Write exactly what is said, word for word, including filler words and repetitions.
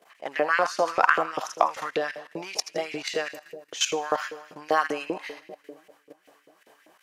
En daarnaast hadden we aandacht over de niet-medische zorg nadien.